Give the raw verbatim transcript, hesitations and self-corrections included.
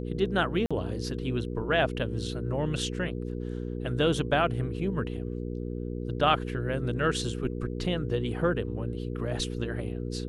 He did not realize that he was bereft of his enormous strength, and those about him humored him. The doctor and the nurses would pretend that he hurt him when he grasped their hands.